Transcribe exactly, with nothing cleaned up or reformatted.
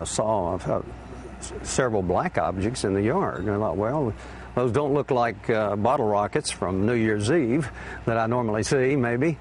I saw uh, several black objects in the yard, and I thought, well, those don't look like uh, bottle rockets from New Year's Eve that I normally see, maybe.